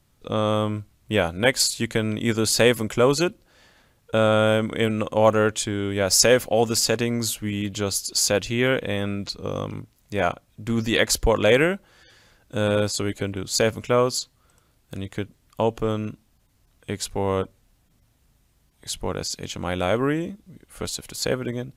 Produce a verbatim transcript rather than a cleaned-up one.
um, yeah, next you can either save and close it. Um, in order to yeah save all the settings we just set here and um, yeah do the export later. Uh, so we can do save and close, and you could open, export, export as H M I library. We first have to save it again.